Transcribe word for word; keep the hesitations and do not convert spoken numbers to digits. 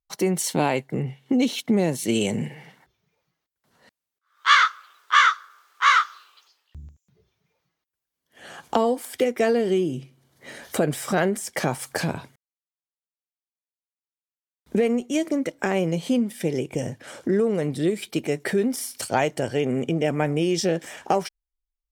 den zweiten nicht mehr sehen. Auf der Galerie von Franz Kafka. Wenn irgendeine hinfällige, lungensüchtige Kunstreiterin in der Manege auf